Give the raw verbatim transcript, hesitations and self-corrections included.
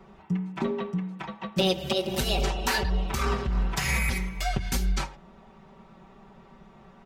Baby dip.